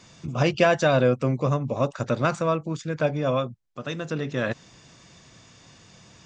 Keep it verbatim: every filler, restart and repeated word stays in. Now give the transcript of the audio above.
भाई क्या चाह रहे हो? तुमको हम बहुत खतरनाक सवाल पूछ लें ताकि आवाज पता ही ना चले क्या है।